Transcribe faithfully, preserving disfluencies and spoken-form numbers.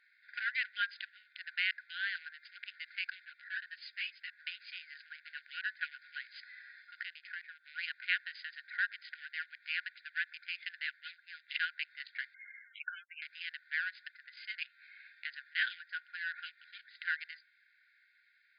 Target wants to move to the back mile and it's looking to take over part of the space that Macy's is leaving at Watertower Place. Cookevy Treasurer Maria Pappas says a Target store there would damage the reputation of that well-heeled shopping district. She called the idea an embarrassment to the city. As of now, it's unclear how close Target is